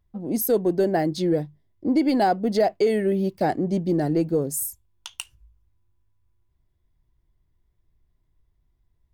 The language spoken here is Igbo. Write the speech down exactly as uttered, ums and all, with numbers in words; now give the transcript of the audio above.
Ọ bụ isi obodo Naịjirịa, ndị bi n'Abuja erughị ka ndị bi na Lagos.